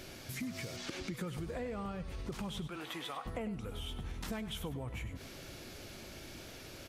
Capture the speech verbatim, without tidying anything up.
future, because with A I, the possibilities are endless. Thanks for watching.